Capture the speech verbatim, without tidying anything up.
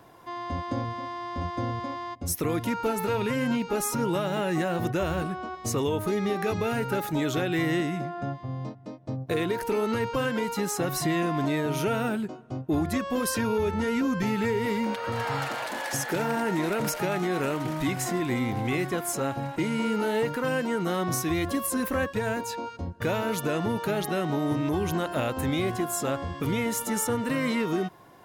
Строки поздравлений посылая вдаль, слов и мегабайтов не жалей. Электронной памяти совсем не жаль, у Депо сегодня юбилей. Сканером, сканером пиксели метятся, и на экране нам светит цифра пять. Каждому, каждому нужно отметиться вместе с Андреевым